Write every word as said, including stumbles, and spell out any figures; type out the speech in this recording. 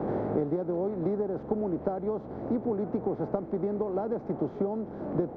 El día de hoy, líderes comunitarios y políticos están pidiendo la destitución de